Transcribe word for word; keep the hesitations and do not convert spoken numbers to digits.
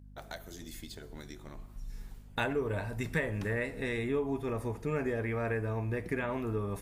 Ah, è così difficile come dicono? Allora, dipende. Eh, io ho avuto la fortuna di arrivare da un background dove ho